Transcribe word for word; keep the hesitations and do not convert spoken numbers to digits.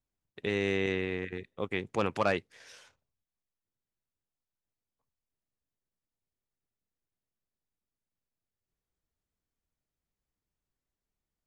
Eh, ok, bueno, por ahí.